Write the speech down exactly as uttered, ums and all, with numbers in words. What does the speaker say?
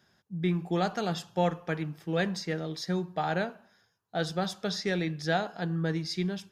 Vinculat a l'esport per influència del seu pare, es va especialitzar en medicina esportiva.